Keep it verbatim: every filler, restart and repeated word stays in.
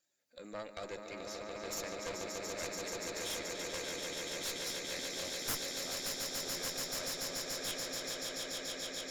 Among other things, the center provides leadership